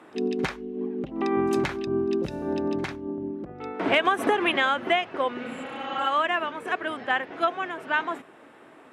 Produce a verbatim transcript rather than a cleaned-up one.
Hemos terminado de comer. Ahora vamos a preguntar cómo nos vamos.